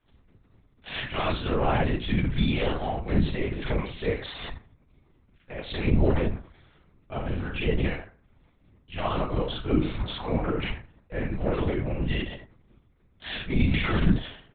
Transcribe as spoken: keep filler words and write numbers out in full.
Also delighted to be here on Wednesday the twenty-sixth at City Morgan up in Virginia. John Wilkes Booth was cornered and mortally wounded. Be sure